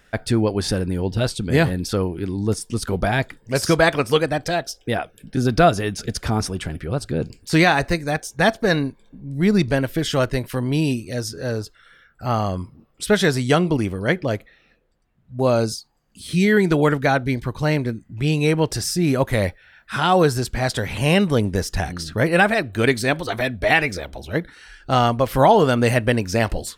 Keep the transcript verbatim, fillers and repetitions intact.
back to what was said in the Old Testament. Yeah. And so let's let's go back. Let's go back. Let's look at that text. Yeah, because it does. It's it's constantly training people. That's good. So yeah, I think that's that's been really beneficial. I think for me as as um, especially as a young believer, right? Like was hearing the word of God being proclaimed and being able to see, okay, how is this pastor handling this text, mm. right? And I've had good examples. I've had bad examples, right? Uh, but for all of them, they had been examples.